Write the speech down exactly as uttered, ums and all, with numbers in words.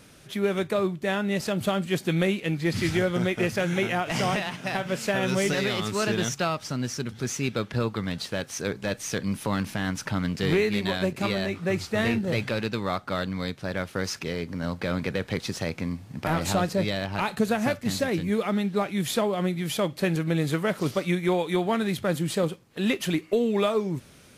Do you ever go down there sometimes just to meet, and just did you ever meet this and meet outside, have a sandwich? Have a seance, it's one of the know? stops on this sort of placebo pilgrimage that's uh, that certain foreign fans come and do. Really, you know? What, they come yeah. and they, they stand they, there. They go to the Rock Garden where we played our first gig, and they'll go and get their picture taken by outside. House, yeah, because I, I have to say, you. I mean, like you've sold. I mean, you've sold tens of millions of records, but you, you're you're one of these bands who sells literally all over.